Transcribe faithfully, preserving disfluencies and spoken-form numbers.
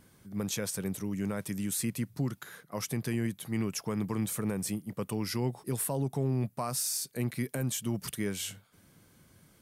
de Manchester entre o United e o City, porque aos setenta e oito minutos, quando Bruno Fernandes empatou o jogo, ele fala com um passe em que, antes do português